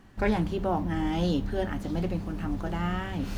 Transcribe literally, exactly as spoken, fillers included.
ก็อย่างที่บอกไงเพื่อนอาจจะไม่ได้เป็นคนทำก็ได้